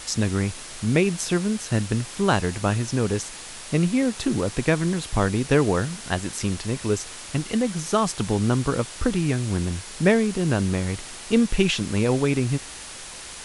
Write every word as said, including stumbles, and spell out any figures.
snuggery. Maidservants had been flattered by his notice, and here too at the governor's party there were, as it seemed to Nicholas, an inexhaustible number of pretty young women, married and unmarried, impatiently awaiting his